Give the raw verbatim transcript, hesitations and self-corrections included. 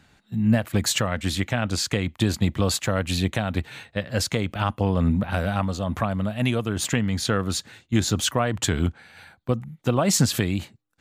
Netflix charges, you can't escape Disney Plus charges, you can't uh, escape Apple and uh, Amazon Prime and any other streaming service you subscribe to. But the license fee,